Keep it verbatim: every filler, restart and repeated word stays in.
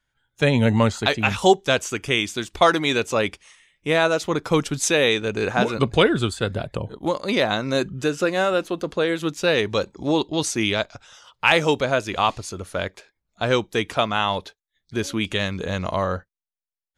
thing amongst the team. I, I hope that's the case. There's part of me that's like, yeah, that's what a coach would say, that it hasn't. Well, the players have said that, though. Well, yeah, and that, that's like, oh, that's what the players would say, but we'll we'll see. I I hope it has the opposite effect. I hope they come out this weekend and are